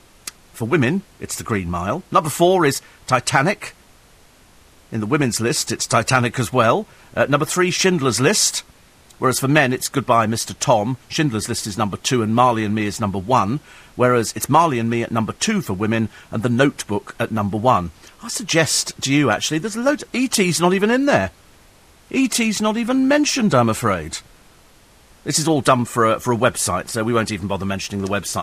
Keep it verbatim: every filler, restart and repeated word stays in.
For women, it's the Green Mile. Number four is Titanic. In the women's list, it's Titanic as well. Uh, number three, Schindler's List. Whereas for men, it's Goodbye, Mister Tom. Schindler's List is number two, and Marley and Me is number one. Whereas it's Marley and Me at number two for women, and The Notebook at number one. I suggest to you, actually, there's a load... E T's not even in there. E T's not even mentioned, I'm afraid. This is all done for a, for a website, so we won't even bother mentioning the website.